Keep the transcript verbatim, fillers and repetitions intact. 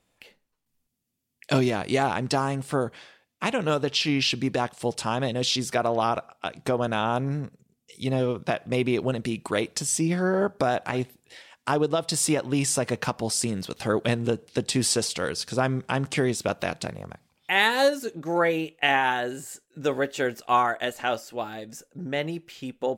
Oh, yeah. Yeah. I'm dying for, I don't know that she should be back full time. I know she's got a lot going on, you know, that maybe it wouldn't be great to see her, but I, I would love to see at least like a couple scenes with her and the, the two sisters. Cause I'm, I'm curious about that dynamic. As great as the Richards are as housewives, many people